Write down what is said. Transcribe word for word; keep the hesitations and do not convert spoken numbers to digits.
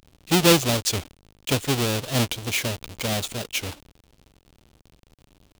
Few days later, Geoffrey Ward entered the shop of Giles Fletcher.